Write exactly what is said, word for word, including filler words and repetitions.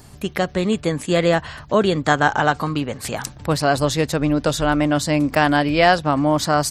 penitenciaria orientada a la convivencia. Pues a las dos y ocho minutos, hora menos en Canarias, vamos a